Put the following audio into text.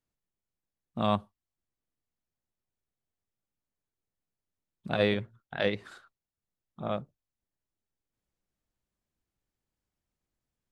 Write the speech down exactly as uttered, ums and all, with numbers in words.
اه. ايوه ايوه. اه.